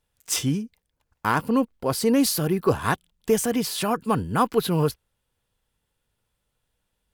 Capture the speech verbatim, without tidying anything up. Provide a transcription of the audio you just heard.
छिः! आफ्नो पसिनैसरिको हात त्यसरी सर्टमा नपुछ्नुहोस्।